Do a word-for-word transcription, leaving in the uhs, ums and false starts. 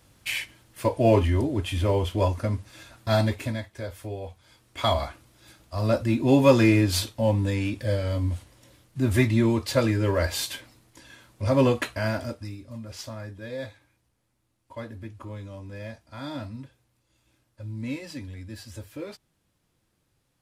for audio, which is always welcome, and a connector for power. I'll let the overlays on the um, the video tell you the rest. We'll have a look uh, at the underside there. Quite a bit going on there, and amazingly this is the first